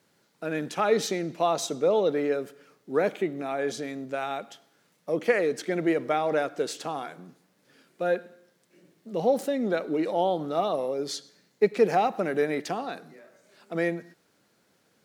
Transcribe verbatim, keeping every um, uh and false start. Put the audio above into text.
an enticing possibility of recognizing that, okay, it's going to be about at this time. But the whole thing that we all know is it could happen at any time. I mean,